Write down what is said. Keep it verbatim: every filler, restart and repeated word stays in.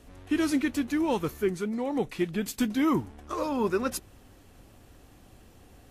He doesn't get to do all the things a normal kid gets to do. Oh, then let's...